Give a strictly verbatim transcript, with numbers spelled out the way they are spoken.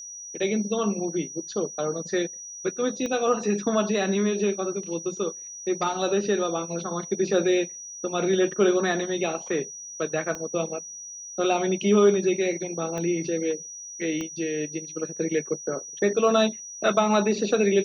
এটা কিন্তু তোমার মুভি, বুঝছো? কারণ হচ্ছে তুমি চিন্তা করো যে তোমার যে অ্যানিমের যে কথা তুমি বলতেছো, এই বাংলাদেশের বা বাংলা সংস্কৃতির সাথে তোমার রিলেট করে কোনো অ্যানিমে কি আছে বা দেখার মতো আমার? তাহলে আমি নি- কিভাবে নিজেকে একজন বাঙালি হিসেবে এই যে জিনিসগুলোর সাথে রিলেট করতে পারবো? সেই তুলনায় আহ, বাংলাদেশের সাথে রিলেট